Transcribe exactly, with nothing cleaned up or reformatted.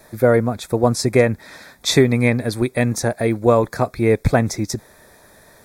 very much for once again tuning in as we enter a World Cup year. Plenty to